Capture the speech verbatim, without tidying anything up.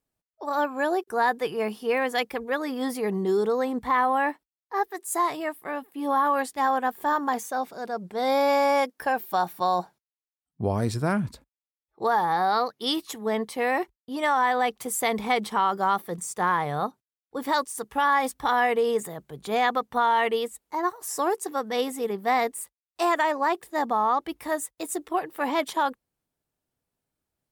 Well, I'm really glad that you're here, as I could really use your noodling power. I've been sat here for a few hours now, and I've found myself in a big kerfuffle. Why is that? Well, each winter, you know I like to send Hedgehog off in style. We've held surprise parties and pajama parties and all sorts of amazing events, and I liked them all because it's important for Hedgehog